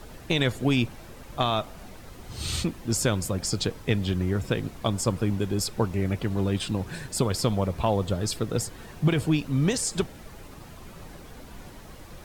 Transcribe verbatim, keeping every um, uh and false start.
And if we, uh, this sounds like such an engineer thing on something that is organic and relational, so I somewhat apologize for this. But if we misde-